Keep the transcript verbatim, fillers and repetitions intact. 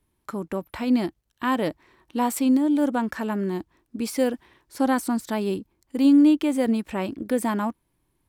खौ दबथायनो आरो लासैनो लोरबां खालामनो बिसोर सरासनस्रायै रिंनि गेजेरनिफ्राय गोजानाव